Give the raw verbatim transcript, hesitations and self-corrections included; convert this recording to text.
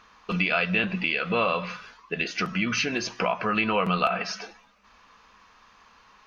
of the identity above, the distribution is properly normalized.